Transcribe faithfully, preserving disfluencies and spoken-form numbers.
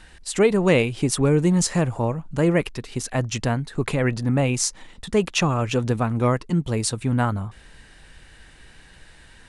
Straight away His Worthiness Herhor directed his adjutant, who carried the mace, to take charge of the vanguard in place of Eunana.